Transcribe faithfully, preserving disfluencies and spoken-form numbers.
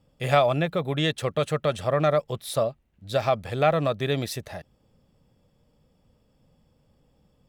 ଏହା ଅନେକଗୁଡ଼ିଏ ଛୋଟ ଛୋଟ ଝରଣାର ଉତ୍ସ ଯାହା ଭେଲାର ନଦୀରେ ମିଶିଥାଏ ।